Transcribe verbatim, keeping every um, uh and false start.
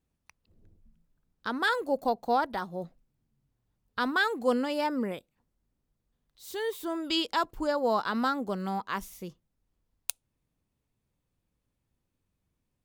Amango kɔkɔɔ da hɔ. Amango no yɛ mmerɛ. Sunsum bi apue wɔ amango no ase.